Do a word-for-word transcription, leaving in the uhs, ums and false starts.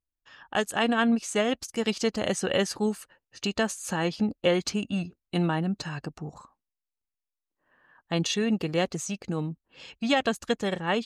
Als ein an mich selbst gerichteter S O S-Ruf steht das Zeichen L T I in meinem Tagebuch. Ein schön gelehrtes Signum. Wie hat das Dritte Reich